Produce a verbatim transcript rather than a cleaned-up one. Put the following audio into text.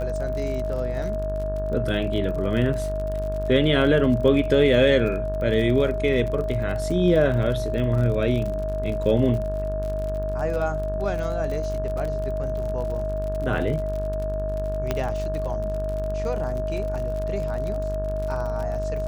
Hola Santi, ¿todo bien? Todo tranquilo, por lo menos. Te venía a hablar un poquito hoy, a ver, para averiguar qué deportes hacías, a ver si tenemos algo ahí en, en común. Ahí va. Bueno, dale, si te parece te cuento un poco. Dale. Mirá, yo te conto. Yo arranqué a los tres años a hacer